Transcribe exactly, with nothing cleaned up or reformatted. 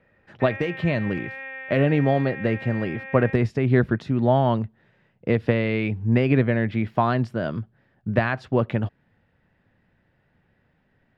Like, they can leave. At any moment, they can leave. But if they stay here for too long, if a negative energy finds them, that's what can